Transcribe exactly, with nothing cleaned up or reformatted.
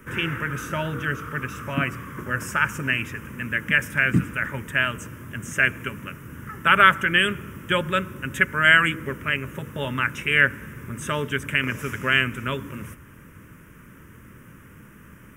Fifteen British soldiers, British spies, were assassinated in their guest houses, their hotels in South Dublin. That afternoon, Dublin and Tipperary were playing a football match here when soldiers came into the ground and opened